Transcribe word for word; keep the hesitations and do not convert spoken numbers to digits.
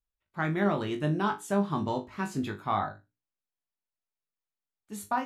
primarily the not-so-humble passenger car. Despite